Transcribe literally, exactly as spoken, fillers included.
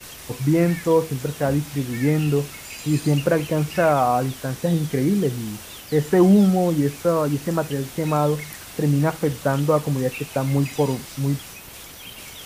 los vientos, siempre se va distribuyendo y siempre alcanza a distancias increíbles, y ese humo y, eso, y ese material quemado termina afectando a comunidades que están muy por muy